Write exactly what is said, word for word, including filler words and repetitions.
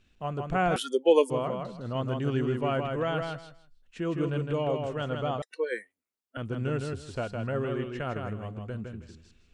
On the paths of the boulevards and on the newly revived grass, children and dogs ran about playing, and the nurses sat merrily chattering on the benches.